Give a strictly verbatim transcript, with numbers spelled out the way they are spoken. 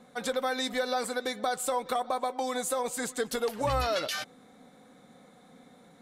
Until I leave you along to the big bad sound called Baba Boone Sound System to the world.